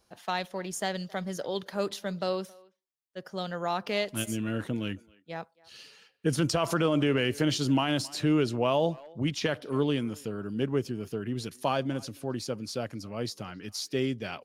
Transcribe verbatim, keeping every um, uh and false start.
at five forty-seven from his old coach from both the Kelowna Rockets and the American League. Yep. It's been tough for Dylan Dubé. He finishes minus two as well. We checked early in the third or midway through the third. He was at five minutes and forty-seven seconds of ice time. It stayed that